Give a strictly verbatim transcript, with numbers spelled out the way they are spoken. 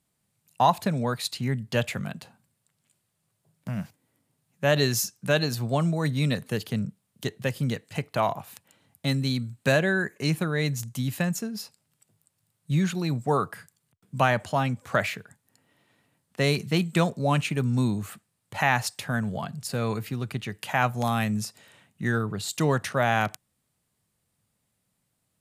often works to your detriment. Mm. That is that is one more unit that can get that can get picked off. And the better Aether Raid's defenses usually work by applying pressure. They they don't want you to move past turn one. So if you look at your cav lines, your restore trap,